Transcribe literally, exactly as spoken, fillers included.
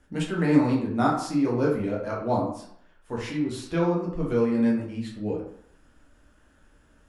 Mister Manley did not see Olivia at once, for she was still in the pavilion in the east wood.